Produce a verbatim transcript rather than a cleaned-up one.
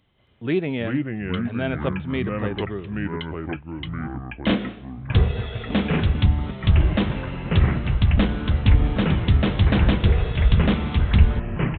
leading in, leading in and then it's up to me to play the groove.